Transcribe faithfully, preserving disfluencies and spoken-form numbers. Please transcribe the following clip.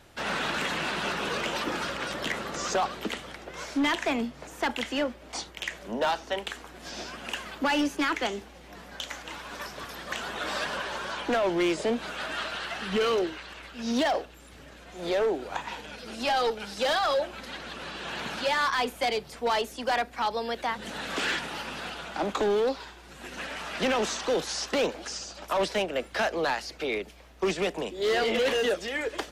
Sup? Nothing. Sup with you? Nothing. Why you snapping? No reason. Yo. Yo. Yo. Yo, yo. Yeah, I said it twice. You got a problem with that? I'm cool. You know, school stinks. I was thinking of cutting last period. Who's with me? Yeah, yeah, with you.